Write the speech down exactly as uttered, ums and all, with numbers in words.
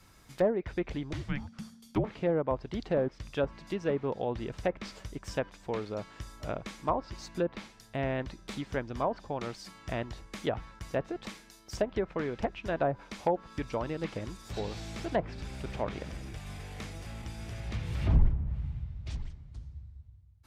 very quickly moving. Don't care about the details, just disable all the effects except for the uh, mouse split, and keyframe the mouse corners, and yeah, that's it. Thank you for your attention, and I hope you join in again for the next tutorial.